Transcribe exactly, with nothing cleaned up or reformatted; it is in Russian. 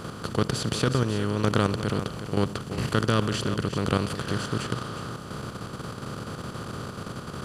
какое-то собеседование, его на грант берут. Вот. Когда обычно берут на грант, в каких случаях?